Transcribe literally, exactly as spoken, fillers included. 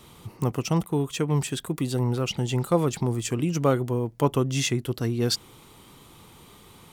Na początku chciałbym się skupić, zanim zacznę dziękować, mówić o liczbach, bo po to dzisiaj tutaj jest.